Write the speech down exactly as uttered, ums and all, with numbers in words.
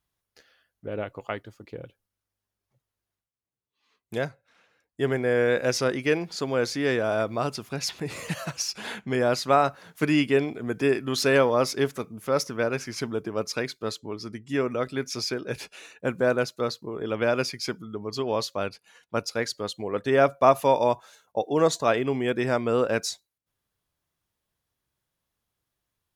hvad der er korrekt og forkert. Ja, jamen øh, altså igen, så må jeg sige, at jeg er meget tilfreds med jeres, med jeres svar, fordi igen, med det, nu sagde jeg jo også efter den første hverdagseksempel, at det var et trickspørgsmål, så det giver jo nok lidt sig selv, at, at hverdagsspørgsmål, eller hverdagseksempel nummer to også var et, var et trickspørgsmål, og det er bare for at, at understrege endnu mere det her med, at